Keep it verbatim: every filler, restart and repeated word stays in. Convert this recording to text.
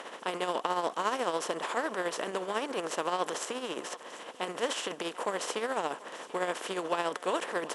I know all isles and harbors and the windings of all the seas, and this should be Corcyra, where a few wild goat herds